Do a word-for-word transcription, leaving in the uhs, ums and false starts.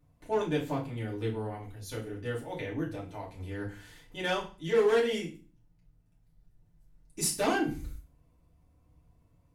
point that fucking you're a liberal, I'm a conservative. Therefore, okay, we're done talking here. You know, you're already. It's done.